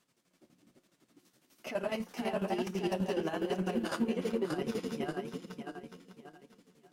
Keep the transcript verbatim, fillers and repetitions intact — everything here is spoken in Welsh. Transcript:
Cyrraedd Caerdydd a Dylan erbyn chwech munud.